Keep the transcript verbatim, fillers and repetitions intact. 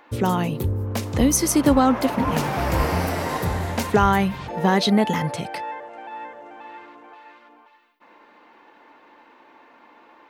Fly, those who see the world differently. Fly, Virgin Atlantic.